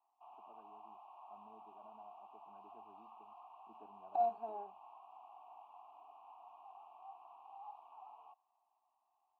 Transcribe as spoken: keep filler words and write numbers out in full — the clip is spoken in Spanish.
¿Qué pasaría si a mí llegaran a, a proponer ese jueguito y terminaran? Ajá.